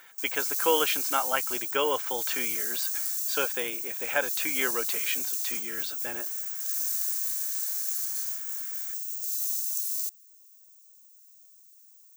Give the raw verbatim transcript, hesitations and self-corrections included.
because the coalition's not likely to go a full two years. So if they if they had a two-year rotation, so two years of Bennett,